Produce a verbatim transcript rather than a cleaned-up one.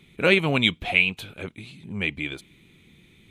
You know, even when you paint, you may be this